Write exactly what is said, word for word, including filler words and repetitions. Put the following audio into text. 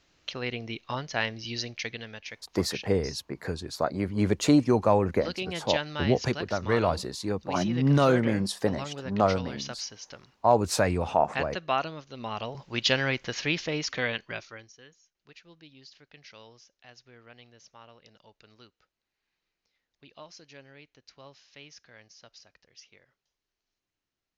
calculating the on times using trigonometric disappears because it's like you've you've achieved your goal of getting Looking to the top. But what people don't realize is you're by no means finished. No means. Subsystem. I would say you're halfway. At the bottom of the model, we generate the three-phase current references, which will be used for controls as we're running this model in open loop. We also generate the twelve phase current subsectors here.